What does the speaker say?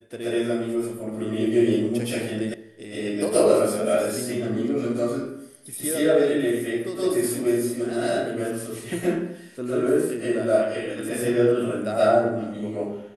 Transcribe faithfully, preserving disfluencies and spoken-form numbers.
tres amigos o familia y mucha gente, eh, de todas las edades, sin amigos, entonces quisiera ver el efecto de subvencionar a nivel social, tal vez en la necesidad de rentar un amigo